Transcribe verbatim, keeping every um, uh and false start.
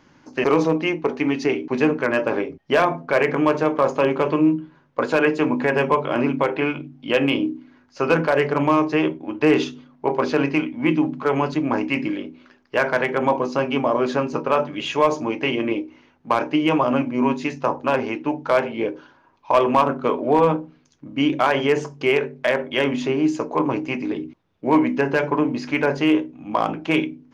सरस्वती प्रतिमेचे पूजन करण्यात आले. या कार्यक्रमाच्या प्रास्ताविकातून प्रशालेचे मुख्याध्यापक अनिल पाटील यांनी सदर कार्यक्रमाचे उद्देश व प्रशालेतील विविध उपक्रमाची माहिती दिली. या कार्यक्रमाप्रसंगी मार्गदर्शन सत्रात विश्वास मोहिते यांनी भारतीय मानक ब्युरोची स्थापना, हेतू, कार्य, हॉलमार्क व B I S care app याविषयी सखोल माहिती दिली व विद्यार्थ्यांकडून बिस्किटाचे मानके